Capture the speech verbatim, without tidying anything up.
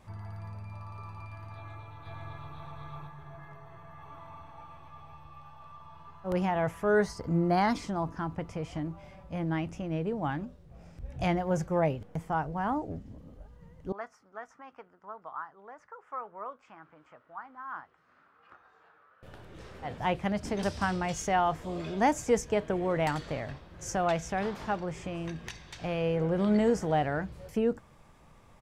We had our first national competition in nineteen eighty-one, and it was great. I thought, well, let's let's make it global. Let's go for a world championship. Why not? I kind of took it upon myself. Let's just get the word out there. So I started publishing a little newsletter. A few